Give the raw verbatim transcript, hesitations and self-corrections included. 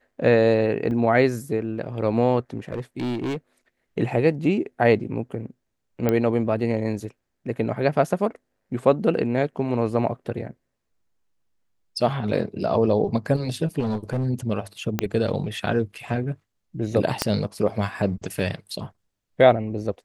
آه، المعز، الاهرامات، مش عارف ايه ايه الحاجات دي عادي ممكن ما بيننا وبين بعضين يعني ننزل. لكن لو حاجه فيها سفر يفضل انها تكون منظمه اكتر يعني. صح. ل- او لو مكان، انا شايف لو مكان انت ما رحتش قبل كده او مش عارف في حاجه، بالظبط. الاحسن انك تروح مع حد فاهم. صح. فعلا بالظبط.